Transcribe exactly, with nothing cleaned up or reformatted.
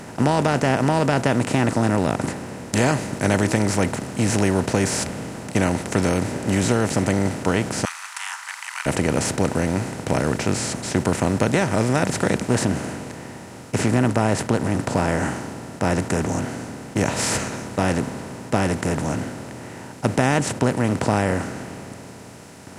I'm all about that. I'm all about that mechanical interlock. Yeah, and everything's like easily replaced, you know, for the user if something breaks. You have to get a split ring plier, which is super fun. But yeah, other than that, it's great. Listen, if you're going to buy a split ring plier, buy the good one. Yes. Buy the, buy the good one. A bad split ring plier